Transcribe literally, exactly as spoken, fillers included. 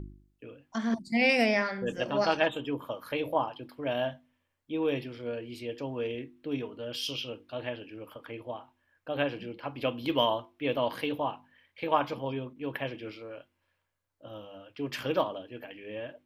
对。啊，这个样对，他子，刚刚哇，开始就很黑化，就突然因为就是一些周围队友的逝世，刚开始就是很黑化，刚开始就是他比较迷茫，变到黑化，黑化之后又又开始就是呃就成长了，就感觉